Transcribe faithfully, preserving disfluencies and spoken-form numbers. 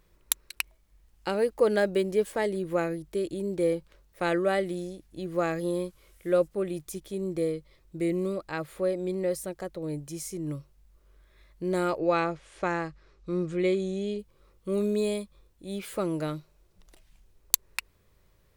Ari kona bendie fali ivoirité inde fa loi ivoirien leur politique inde benou après mille neuf cent quatre-vingt-dix non na wa fa mvle yi wumie yi fangan